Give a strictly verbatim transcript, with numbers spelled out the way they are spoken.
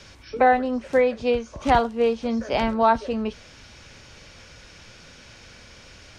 burning fridges, televisions, and washing machines.